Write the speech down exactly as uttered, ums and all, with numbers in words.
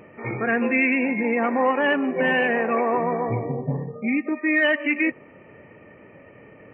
Prendí mi amor entero y tu pie chiquito